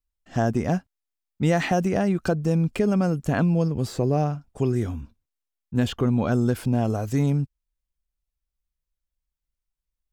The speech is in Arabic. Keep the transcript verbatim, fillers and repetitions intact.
هادئة. مياه هادئة يقدم كلمة للتأمل والصلاة كل يوم. نشكر مؤلفنا العظيم